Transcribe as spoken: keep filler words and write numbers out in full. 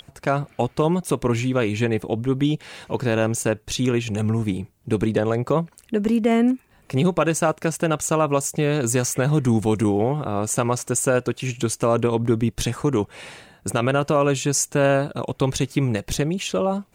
O tom, co prožívají ženy v období, o kterém se příliš nemluví. Dobrý den, Lenko. Dobrý den. Knihu Padesátka jste napsala vlastně z jasného důvodu. Sama jste se totiž dostala do období přechodu. Znamená to ale, že jste o tom předtím nepřemýšlela?